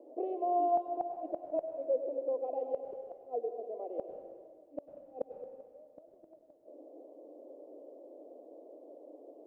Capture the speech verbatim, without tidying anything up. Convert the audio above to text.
Primo itzuliko garaien alde Jose Maria.